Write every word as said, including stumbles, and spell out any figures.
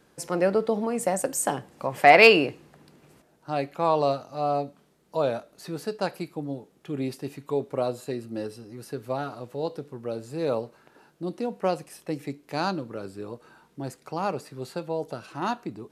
Respondeu o doutor Moisés Absan. Confere aí. Hi, Carla. Uh, olha, se você está aqui como turista e ficou o prazo de seis meses e você vai, volta para o Brasil, não tem um prazo que você tem que ficar no Brasil, mas claro, se você volta rápido,